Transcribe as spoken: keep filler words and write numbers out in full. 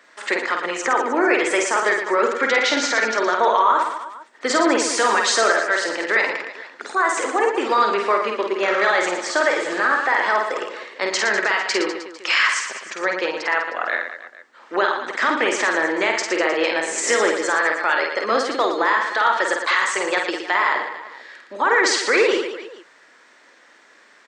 companies got worried as they saw their growth projections starting to level off. There's only so much soda a person can drink. Plus, it wouldn't be long before people began realizing that soda is not that healthy and turned back to, gasp, drinking tap water. Well, the companies found their next big idea in a silly designer product that most people laughed off as a passing yuppie fad. Water is free.